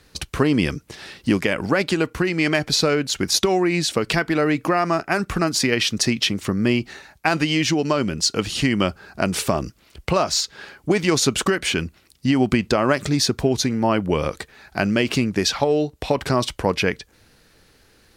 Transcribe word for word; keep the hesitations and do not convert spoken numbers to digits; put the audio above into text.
Premium. You'll get regular premium episodes with stories, vocabulary, grammar and pronunciation teaching from me and the usual moments of humour and fun. Plus, with your subscription, you will be directly supporting my work and making this whole podcast project